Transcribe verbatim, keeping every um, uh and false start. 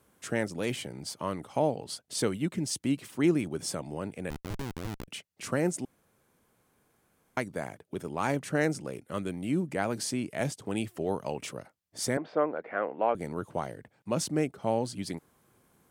translations on calls, so you can speak freely with someone in a language. Translate like that with Live Translate on the new Galaxy S twenty-four Ultra. Samsung account login required. Must make calls using